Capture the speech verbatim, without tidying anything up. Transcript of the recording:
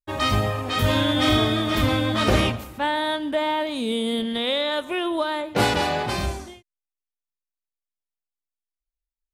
Mm, a big fine daddy in every way.